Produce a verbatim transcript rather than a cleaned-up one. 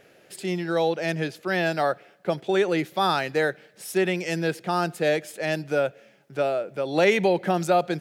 sixteen-year-old and his friend are completely fine. They're sitting in this context, and the the the label comes up in